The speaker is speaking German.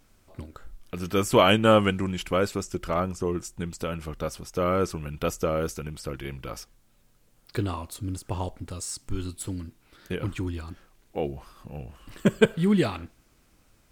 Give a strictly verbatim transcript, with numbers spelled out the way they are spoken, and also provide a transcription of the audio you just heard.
Also das ist so einer, wenn du nicht weißt, was du tragen sollst, nimmst du einfach das, was da ist. Und wenn das da ist, dann nimmst du halt eben das. Genau, zumindest behaupten das böse Zungen. Ja. Und Julian. Oh, oh. Julian.